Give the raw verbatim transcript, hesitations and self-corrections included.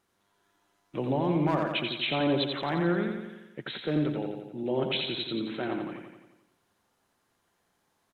The Long March is China's primary expendable launch system family.